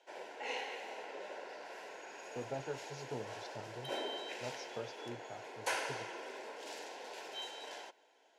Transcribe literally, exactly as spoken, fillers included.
For better physical understanding, let's first recap what is physics.